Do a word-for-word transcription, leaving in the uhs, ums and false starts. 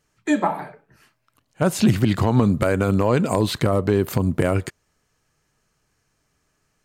Überall. Herzlich willkommen bei einer neuen Ausgabe von Berg